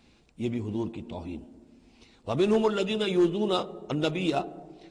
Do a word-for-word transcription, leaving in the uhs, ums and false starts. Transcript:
ये भी हुजूर की तौहीन। वमिनहुमुल्लज़ीना युज़ूना अन्नबिय्या,